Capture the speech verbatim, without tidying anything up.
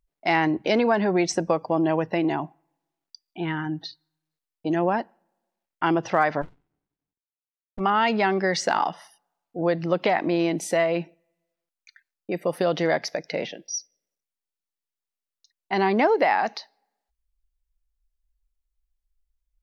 And anyone who reads the book will know what they know. And you know what? I'm a thriver. My younger self would look at me and say, you fulfilled your expectations. And I know that